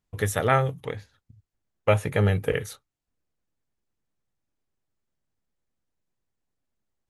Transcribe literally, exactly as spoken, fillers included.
que salado, pues básicamente eso.